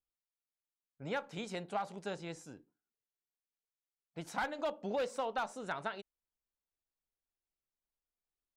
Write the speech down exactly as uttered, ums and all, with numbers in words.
你要提前抓出这些事，你才能够不会受到市场上一